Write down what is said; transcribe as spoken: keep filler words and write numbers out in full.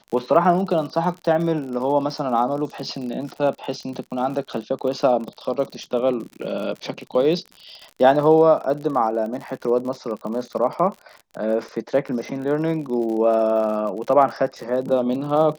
والصراحة ممكن أنصحك تعمل اللي هو مثلا عمله، بحيث إن أنت بحيث إن أنت تكون عندك خلفية كويسة لما تتخرج تشتغل آه، بشكل كويس. يعني هو قدم على منحة رواد مصر الرقمية الصراحة، آه، في تراك الماشين ليرنينج، وطبعا خد شهادة منها